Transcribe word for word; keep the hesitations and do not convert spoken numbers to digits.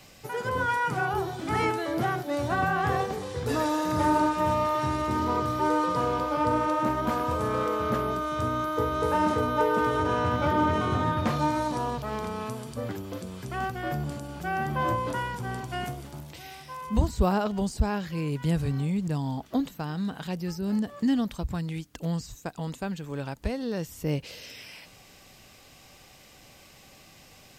Bonsoir, bonsoir et bienvenue dans Ondes Femmes, Radio Zone quatre-vingt-treize point huit. Ondes Femmes, je vous le rappelle, c'est